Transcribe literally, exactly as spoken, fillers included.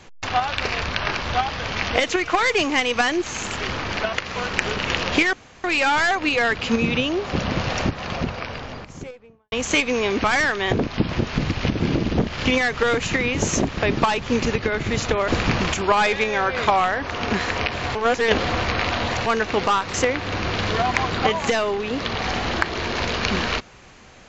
It's recording, honey buns. Here we are. We are commuting, saving money, saving the environment, getting our groceries by biking to the grocery store, driving our car. Wonderful boxer. It's Zoe.